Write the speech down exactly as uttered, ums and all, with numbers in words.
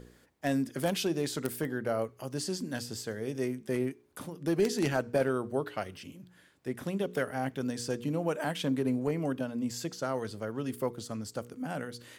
And eventually they sort of figured out, oh, this isn't necessary. They they they basically had better work hygiene. They cleaned up their act and they said, you know what, actually I'm getting way more done in these six hours if I really focus on the stuff that matters.